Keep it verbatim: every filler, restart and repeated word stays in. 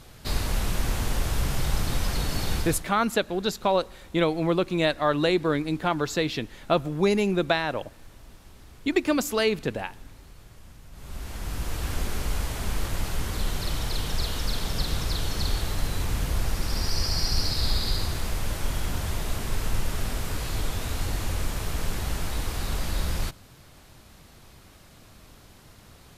This concept, we'll just call it, you know, when we're looking at our laboring in conversation, of winning the battle. You become a slave to that.